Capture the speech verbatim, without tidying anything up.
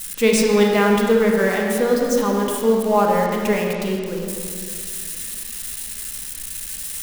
Jason went down to the river and filled his helmet full of water and drank deeply.